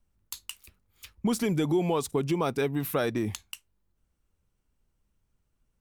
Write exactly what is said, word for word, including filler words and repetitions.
Muslims dey go mosque for Jumat every Friday.